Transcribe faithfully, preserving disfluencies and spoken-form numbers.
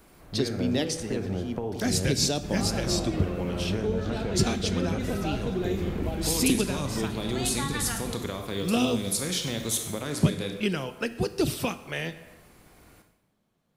just be next to him and he that's, picks that's, up on that's that stupid woman shit. Touch without feel. See without sight. Love. But, you know, like what the fuck, man?